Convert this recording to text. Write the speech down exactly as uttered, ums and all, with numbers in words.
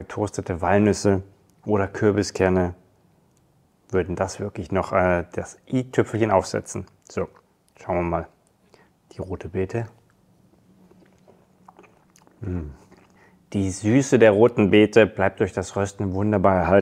Getoastete Walnüsse oder Kürbiskerne würden das wirklich noch äh, das i-Tüpfelchen aufsetzen. So, schauen wir mal. Die rote Beete. Mm. Die Süße der roten Beete bleibt durch das Rösten wunderbar erhalten.